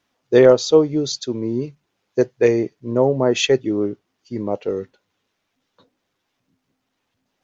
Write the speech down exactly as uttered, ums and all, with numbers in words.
"They are so used to me that they know my schedule," he muttered.